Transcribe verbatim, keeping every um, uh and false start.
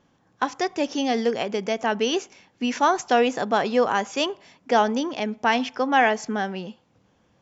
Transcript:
after taking a look at the database we found stories about Yeo Ah Seng Gao Ning and Punch Coomaraswamy